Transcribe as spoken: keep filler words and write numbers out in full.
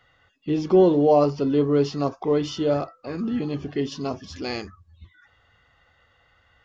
His goal was the liberation of Croatia and the unification of its land.